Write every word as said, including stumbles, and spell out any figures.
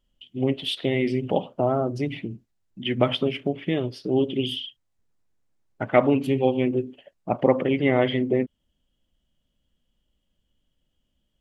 muitos cães importados, enfim, de bastante confiança. Outros acabam desenvolvendo a própria linhagem dentro